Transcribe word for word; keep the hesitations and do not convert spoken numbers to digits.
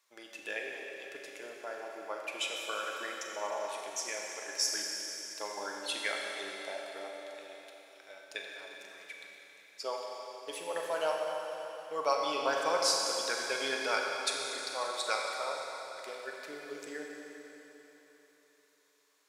me today. In particular, my lovely wife Trisha for agreeing to model. As you can see, I've put her to sleep. Don't worry, she got me a back rub and uh, didn't have the arrangement. So, if you want to find out more about me and my thoughts, w w w dot tune guitars dot com. Again, Rick Toon Luthier.